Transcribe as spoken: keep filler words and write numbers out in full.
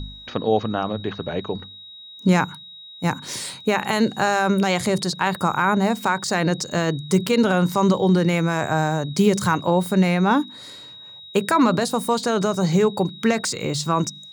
van overname dichterbij komt. Ja. Ja, ja en um, nou, je geeft dus eigenlijk al aan, hè, vaak zijn het uh, de kinderen van de ondernemer uh, die het gaan overnemen. Ik kan me best wel voorstellen dat het heel complex is, want